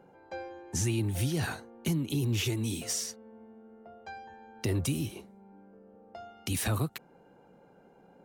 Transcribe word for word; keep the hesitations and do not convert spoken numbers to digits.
sehen wir in ihnen Genies. Denn die, die verrückt